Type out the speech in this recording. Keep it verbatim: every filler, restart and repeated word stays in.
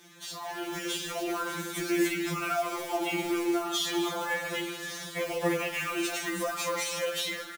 All we're going to do is true our first steps here.